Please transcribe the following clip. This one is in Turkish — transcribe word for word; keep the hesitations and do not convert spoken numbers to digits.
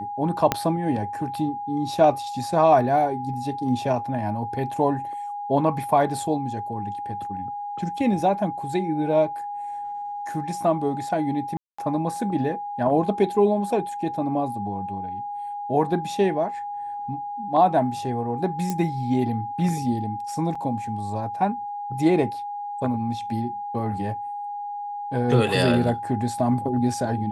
onu kapsamıyor ya. Kürt inşaat işçisi hala gidecek inşaatına yani. O petrol ona bir faydası olmayacak oradaki petrolün. Türkiye'nin zaten Kuzey Irak, Kürdistan bölgesel yönetimi tanıması bile yani orada petrol olmasaydı Türkiye tanımazdı bu arada orayı. Orada bir şey var. Madem bir şey var orada biz de yiyelim. Biz yiyelim. Sınır komşumuz zaten diyerek tanınmış bir bölge. Ee, Öyle Kuzey yani. Irak, Kürdistan bölgesel yönetimi.